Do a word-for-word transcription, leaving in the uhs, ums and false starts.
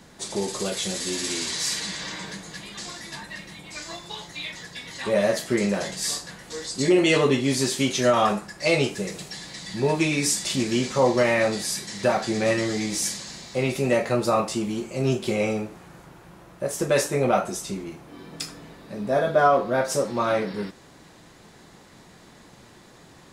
Cool collection of D V Ds. Yeah, that's pretty nice. You're going to be able to use this feature on anything. Movies, T V programs, documentaries, anything that comes on T V, any game. That's the best thing about this T V. And that about wraps up my review.